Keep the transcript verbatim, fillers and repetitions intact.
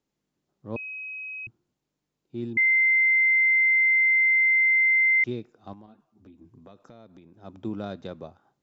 Hilmi Sheikh Ahmad bin Bakar bin Abdullah Jabbar.